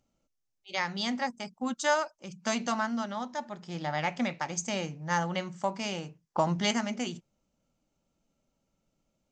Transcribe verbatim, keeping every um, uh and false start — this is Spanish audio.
Mira, mientras te escucho, estoy tomando nota porque la verdad que me parece, nada, un enfoque completamente distinto.